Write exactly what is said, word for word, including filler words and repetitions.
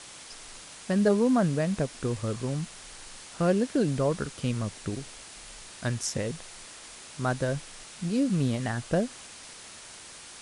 When the woman went up to her room, her little daughter came up too and said, "Mother, give me an apple."